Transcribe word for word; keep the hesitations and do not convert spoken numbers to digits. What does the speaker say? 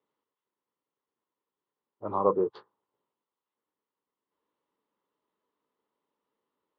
يا نهار أبيض!